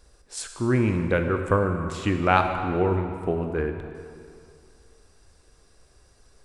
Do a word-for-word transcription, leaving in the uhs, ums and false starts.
Screened under ferns, she laughed warm-folded.